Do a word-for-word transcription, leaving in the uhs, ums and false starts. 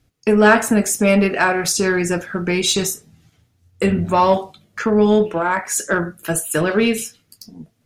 It lacks an expanded outer series of herbaceous involucral bracts or phyllaries.